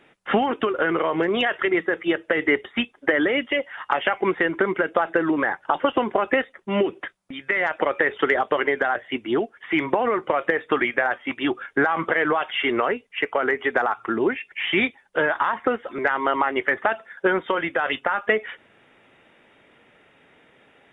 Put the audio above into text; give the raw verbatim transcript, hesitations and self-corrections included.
furtul în România trebuie să fie pedepsit de lege, așa cum se întâmplă toată lumea. A fost un protest mut. Ideea protestului a pornit de la Sibiu, simbolul protestului de la Sibiu l-am preluat și noi și colegii de la Cluj și uh, astăzi ne-am manifestat în solidaritate